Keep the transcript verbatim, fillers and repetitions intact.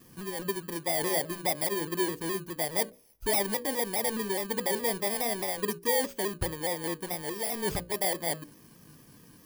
இது வந்துகிட்டு இருக்காரு அப்படின்ற மாதிரி வந்துட்டு சொல்லிட்டு இருக்காங்க. ஸோ அது மட்டும் இல்லை, மேடம் நீங்க வந்துட்டு பதில் வந்துட்டாங்கன்னா நான் வந்துட்டு கேஸ் ஃபைல் பண்ணுவேன், உங்களுக்கு நான் நல்லா சப்போர்ட்டா இருக்கேன்